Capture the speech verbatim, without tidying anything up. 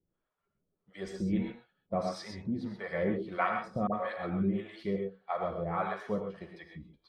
Wir sehen, dass es in diesem Bereich langsame, allmähliche, aber reale Fortschritte gibt.